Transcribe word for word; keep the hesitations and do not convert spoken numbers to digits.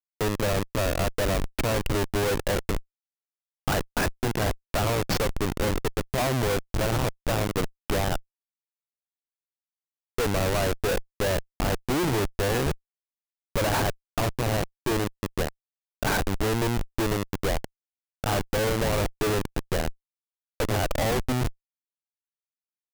and um, uh, that I'm trying to avoid. And I, I think I found something, and the problem was that I found a gap in my life that, that I knew was there, but I had also had feelings of gap. I had women feeling the gap. I had marijuana feeling the gap. And I had all these